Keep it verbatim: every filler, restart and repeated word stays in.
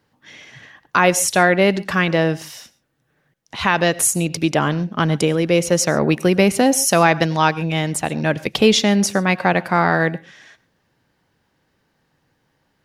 I've started kind of habits need to be done on a daily basis or a weekly basis. So I've been logging in, setting notifications for my credit card.